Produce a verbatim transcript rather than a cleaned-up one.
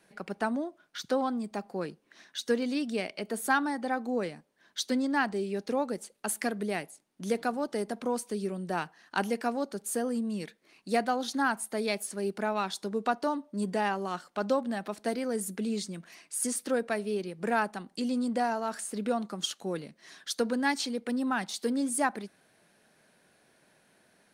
потому, что он не такой, что религия — это самое дорогое, что не надо ее трогать, оскорблять. Для кого-то это просто ерунда, а для кого-то целый мир. Я должна отстоять свои права, чтобы потом, не дай Аллах, подобное повторилось с ближним, с сестрой по вере, братом или, не дай Аллах, с ребенком в школе, чтобы начали понимать, что нельзя прийти